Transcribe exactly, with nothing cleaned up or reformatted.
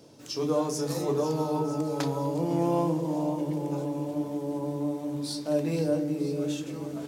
جدا ز خداست علی علی